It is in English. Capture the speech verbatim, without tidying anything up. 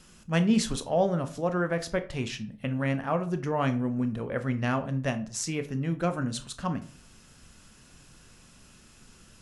My niece was all in a flutter of expectation, and ran out of the drawing-room window every now and then to see if the new governess was coming.